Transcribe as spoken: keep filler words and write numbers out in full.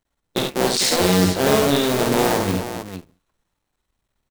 It was so early in the morning.